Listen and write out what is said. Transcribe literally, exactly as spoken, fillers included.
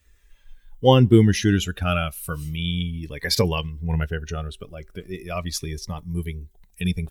One, boomer shooters are kind of, for me, like I still love them, one of my favorite genres, but like it, obviously it's not moving anything